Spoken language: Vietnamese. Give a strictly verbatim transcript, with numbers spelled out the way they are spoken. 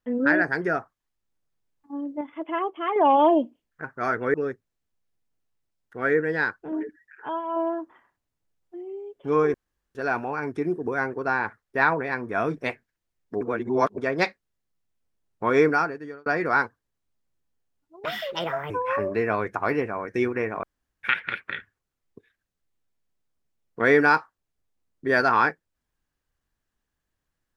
Thái Ừ. là thắng chưa? À, thái thái thái rồi. À, rồi ngồi im, ngồi im đấy nha. Ừ. Ờ, Ngươi sẽ là món ăn chính của bữa ăn của ta. Cháo để ăn dở ẹt, bụng rồi đi qua dây nhắc. Ngồi im đó để tôi vô lấy đồ ăn. Đây rồi, hành đây rồi, tỏi đây rồi, tiêu đây rồi. Ngồi im đó. Bây giờ ta hỏi,